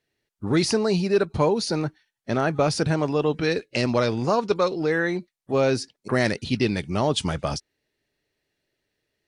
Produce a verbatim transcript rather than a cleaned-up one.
recently he did a post and, and I busted him a little bit. And what I loved about Larry was, granted, he didn't acknowledge my bust.